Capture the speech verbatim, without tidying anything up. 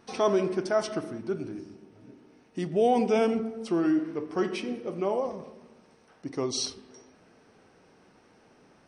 coming catastrophe, didn't he? He warned them through the preaching of Noah, because